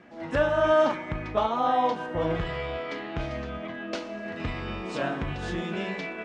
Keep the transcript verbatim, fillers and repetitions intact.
的暴风，想起你